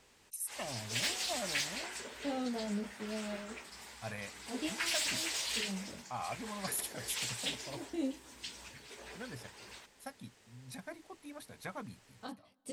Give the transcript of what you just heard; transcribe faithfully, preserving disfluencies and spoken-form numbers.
そうなんですよ。あれ揚げ物が大好きなんで。あ、揚げ物が好きなんですけど何でしたっけ、さっきじゃがりこって言いました？じゃがビーって言ってた。